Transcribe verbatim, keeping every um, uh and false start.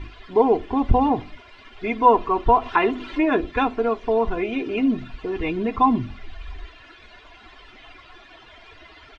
Båke på. Vi båka på alt vi ørka for å få høyet inn før regnet kom.